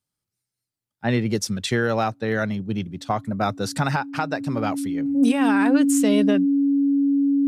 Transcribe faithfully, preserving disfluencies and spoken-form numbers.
I need to get some material out there. I need, we need to be talking about this. Kind of how, how'd that come about for you? Yeah, I would say that